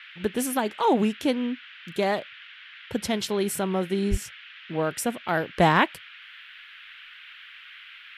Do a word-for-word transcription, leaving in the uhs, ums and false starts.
but this is like, oh, we can get potentially some of these works of art back.